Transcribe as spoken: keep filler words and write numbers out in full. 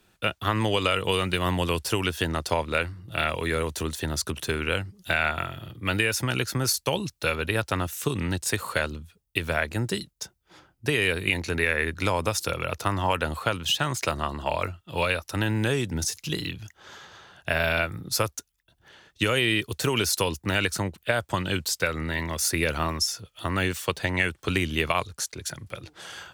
Han målar, och han målar otroligt fina tavlor och gör otroligt fina skulpturer. Men det som jag liksom är stolt över, det är att han har funnit sig själv i vägen dit. Det är egentligen det jag är gladast över, att han har den självkänslan han har och att han är nöjd med sitt liv. Så att jag är otroligt stolt när jag liksom är på en utställning och ser hans... Han har ju fått hänga ut på Liljevalchs till exempel.